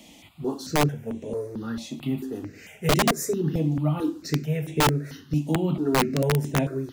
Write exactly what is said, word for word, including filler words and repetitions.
what sort of a bowl I should give him. It didn't seem him right to give him the ordinary bowls that we